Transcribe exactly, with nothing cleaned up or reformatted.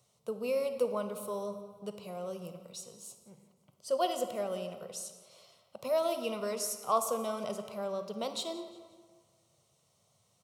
The weird, the wonderful, the parallel universes. So what is a parallel universe? A parallel universe, also known as a parallel dimension,